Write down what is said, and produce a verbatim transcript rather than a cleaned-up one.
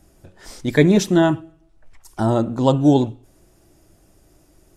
И, конечно, глагол